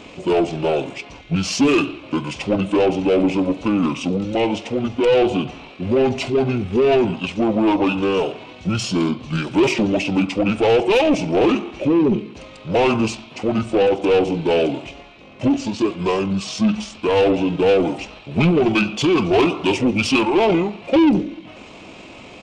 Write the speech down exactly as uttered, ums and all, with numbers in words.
thousand dollars. We said that there's twenty thousand dollars in repairs, so we minus twenty thousand. one twenty-one is where we're at right now. We said the investor wants to make twenty-five thousand dollars, right? Cool. Minus twenty-five thousand dollars. Puts us at ninety-six thousand dollars. We want to make ten, right? That's what we said earlier. Cool.